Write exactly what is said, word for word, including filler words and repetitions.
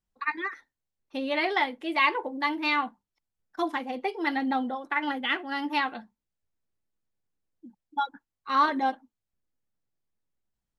tăng á, thì cái đấy là cái giá nó cũng tăng theo, không phải thể tích mà là nồng độ tăng là giá cũng tăng theo rồi. Ờ đợt